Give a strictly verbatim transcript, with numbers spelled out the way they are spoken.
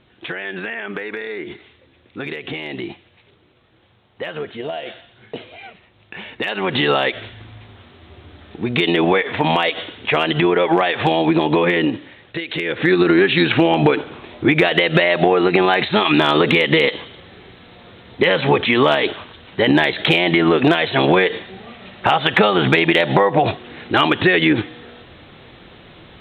Trans Am, baby. Look at that candy. That's what you like. That's what you like. We're getting it wet for Mike, trying to do it up right for him. We're going to go ahead and take care of a few little issues for him, but we got that bad boy looking like something now. Look at that. That's what you like. That nice candy look nice and wet. House of Colors, baby, that purple. Now I'm going to tell you,